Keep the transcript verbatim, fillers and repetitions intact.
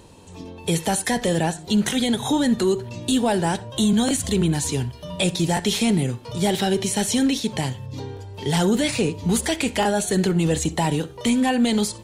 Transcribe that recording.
Estas cátedras incluyen juventud, igualdad y no discriminación, equidad y género, y alfabetización digital. La U D G busca que cada centro universitario tenga al menos